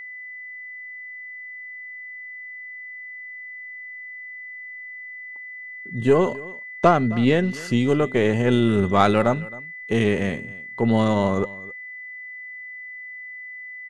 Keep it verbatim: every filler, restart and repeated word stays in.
Yo también sigo lo que es el Valorant. eh, como